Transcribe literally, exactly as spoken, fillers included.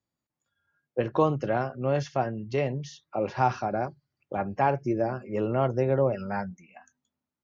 Per contra, no es fan gens al Sàhara, l'Antàrtida i el nord de Groenlàndia.